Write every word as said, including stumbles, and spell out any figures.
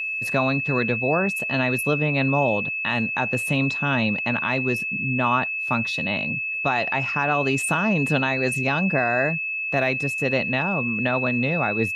was going through a divorce and I was living in mold and at the same time, and I was not functioning. But I had all these signs when I was younger that I just didn't know. No one knew. I was